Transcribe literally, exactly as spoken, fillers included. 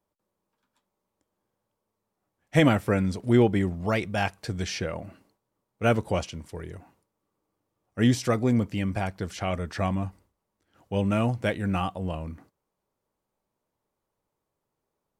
Hey, my friends, we will be right back to the show. But I have a question for you. Are you struggling with the impact of childhood trauma? Well, know that you're not alone.